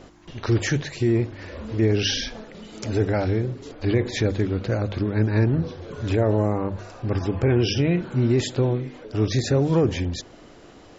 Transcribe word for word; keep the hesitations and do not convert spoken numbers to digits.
Kłóciutki wiersz Zegary, dyrekcja tego teatru N N działa bardzo prężnie i jest to rodzica urodzin.